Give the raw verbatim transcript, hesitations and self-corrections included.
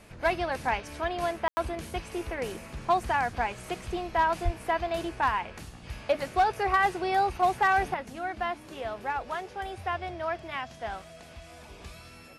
Regular price twenty-one thousand sixty-three dollars. Holzhauer price sixteen thousand seven hundred eighty-five dollars. If it floats or has wheels, Holzhauer's has your best deal. Route one twenty-seven, North Nashville.